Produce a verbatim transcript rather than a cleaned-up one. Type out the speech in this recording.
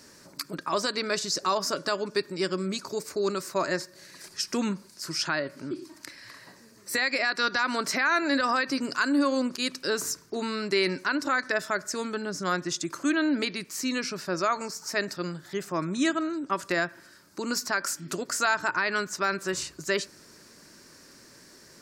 Und außerdem möchte ich auch darum bitten, Ihre Mikrofone vorerst stumm zu schalten. Sehr geehrte Damen und Herren, in der heutigen Anhörung geht es um den Antrag der Fraktion Bündnis neunzig Die Grünen, medizinische Versorgungszentren reformieren, auf der Bundestagsdrucksache einundzwanzig sechzehn.